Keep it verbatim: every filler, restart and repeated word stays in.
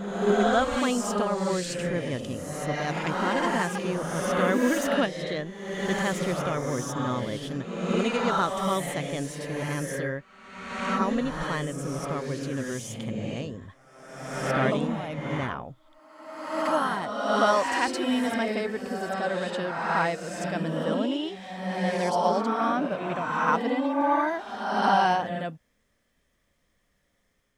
We love playing Star Wars trivia games, so Beth, I thought I would ask you a Star Wars question to test your Star Wars knowledge. And I'm going to give you about twelve seconds to answer how many planets in the Star Wars universe can you name. Starting oh now. God. Well, Tatooine is my favorite because it's got a wretched hive of scum and villainy. And then there's Alderaan, but we don't have it anymore. Uh,